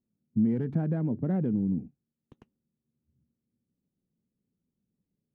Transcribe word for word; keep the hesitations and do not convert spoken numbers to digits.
Mere ta dama fura da nono.